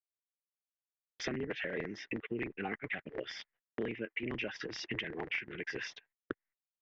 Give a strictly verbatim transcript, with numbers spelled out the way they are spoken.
Some libertarians, including anarcho-capitalists, believe that penal justice in general should not exist.